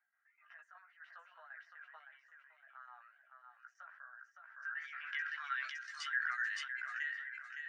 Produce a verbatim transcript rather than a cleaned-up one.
can some of your social activities um, um, suffer, suffer so that you can give time to your garden?